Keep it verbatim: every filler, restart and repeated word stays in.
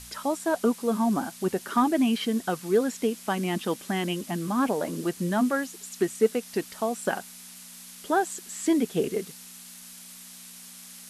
Tulsa, Oklahoma, with a combination of real estate financial planning and modeling with numbers specific to Tulsa, plus syndicated.